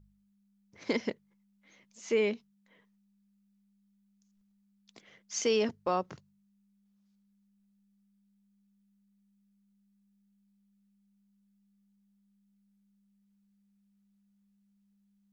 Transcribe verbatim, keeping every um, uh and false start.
Sí, sí, es pop.